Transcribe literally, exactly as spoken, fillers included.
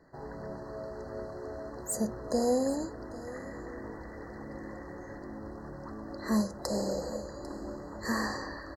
吸って吐いて、はぁ